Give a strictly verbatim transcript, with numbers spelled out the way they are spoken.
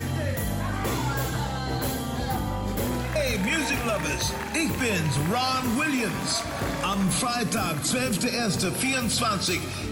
Hey music lovers, ich bin's, Ron Williams. Am Freitag, zwölfter erster vierundzwanzig